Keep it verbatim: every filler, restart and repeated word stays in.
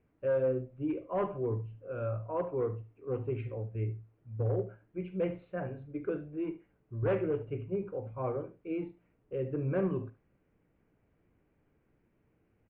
uh, the outward uh, outward rotation of the bow, which makes sense because the regular technique of Harun is uh, the Memluk